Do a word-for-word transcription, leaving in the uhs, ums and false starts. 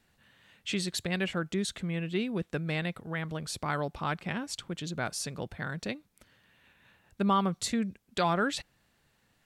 She's expanded her Deuce community with the Manic Rambling Spiral podcast, which is about single parenting. The mom of two daughters,